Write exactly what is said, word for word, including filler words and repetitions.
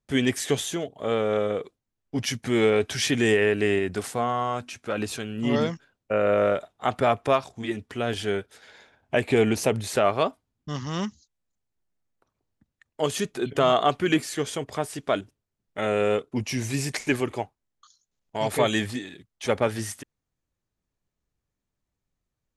peu une excursion euh, où tu peux euh, toucher les, les dauphins, tu peux aller sur une île Ouais. euh, un peu à part où il y a une plage euh, avec euh, le sable du Sahara. Mhm. Ensuite, tu Ok. as un peu l'excursion principale euh, où tu visites les volcans. Ok. Enfin, les vi- tu vas pas visiter